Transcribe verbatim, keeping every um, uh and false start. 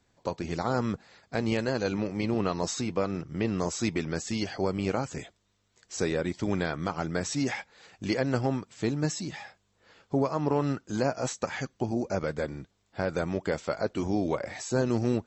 خطته العام أن ينال المؤمنون نصيبا من نصيب المسيح وميراثه، سيرثون مع المسيح لأنهم في المسيح. هو أمر لا أستحقه أبدا، هذا مكافأته وإحسانه